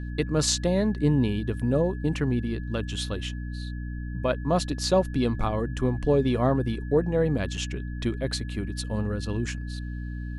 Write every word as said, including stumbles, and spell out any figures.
It must stand in need of no intermediate legislations, but must itself be empowered to employ the arm of the ordinary magistrate to execute its own resolutions.